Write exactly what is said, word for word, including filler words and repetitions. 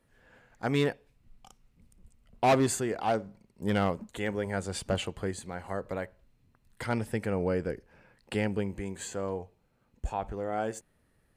I mean, obviously, I you know, gambling has a special place in my heart, but I kind of think in a way that gambling being so popularized,